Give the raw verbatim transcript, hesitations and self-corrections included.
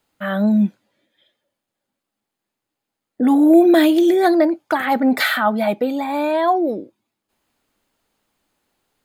ปัง รู้ไหม เรื่องนั้นกลายเป็นข่าวใหญ่ไปแล้ว